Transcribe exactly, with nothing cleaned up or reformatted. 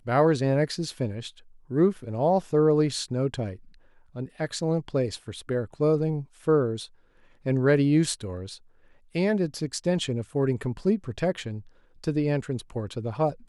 Bowers Annex is finished, roof and all thoroughly snow-tight. An excellent place for spare clothing, furs, and ready-use stores, and its extension affording complete protection to the entrance porch of the hut.